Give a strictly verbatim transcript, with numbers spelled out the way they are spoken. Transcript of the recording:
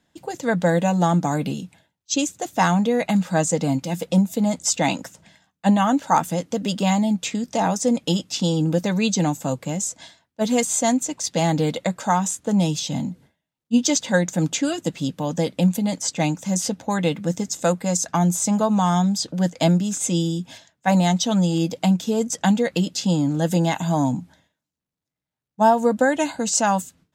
Speak with Roberta Lombardi. She's the founder and president of Infinite Strength, a nonprofit that began in two thousand eighteen with a regional focus, but has since expanded across the nation. You just heard from two of the people that Infinite Strength has supported with its focus on single moms with M B C, financial need, and kids under eighteen living at home. While Roberta herself